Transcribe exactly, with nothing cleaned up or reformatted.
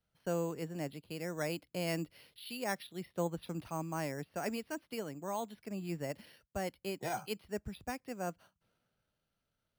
also is an educator, right? And she actually stole this from Tom Myers. So, I mean, it's not stealing. We're all just going to use it. But it's, yeah. it's the perspective of,